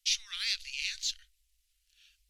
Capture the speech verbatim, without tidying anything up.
Sure, I have the answer.